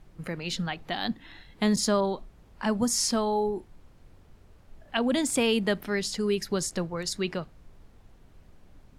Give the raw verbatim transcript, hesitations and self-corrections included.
information like that. And so I was so, I wouldn't say the first two weeks was the worst week of